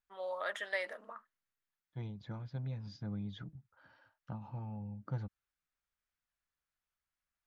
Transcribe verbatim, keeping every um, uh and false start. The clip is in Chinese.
模之类的吗？对，主要是面试为主，然后各种。